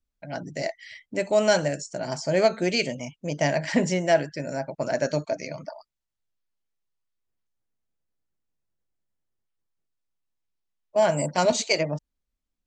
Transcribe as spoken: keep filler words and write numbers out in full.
な感じで。で、こんなんだよって言ったら、あ、それはグリルね。みたいな感じになるっていうのをなんかこの間どっかで読んだわ。まあね、楽しければ